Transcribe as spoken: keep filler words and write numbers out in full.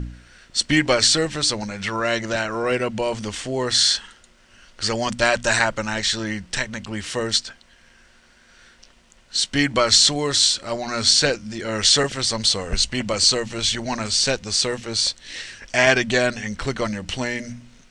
Speed by surface, I want to drag that right above the force, because I want that to happen actually technically first. Speed by source, I want to set the, or surface, I'm sorry, speed by surface, you want to set the surface, add again, and click on your plane.